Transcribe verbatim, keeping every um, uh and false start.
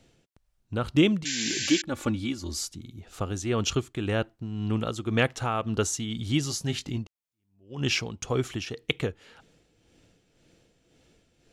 Nachdem die Gegner von Jesus, die Pharisäer und Schriftgelehrten, nun also gemerkt haben, dass sie Jesus nicht in die dämonische und teuflische Ecke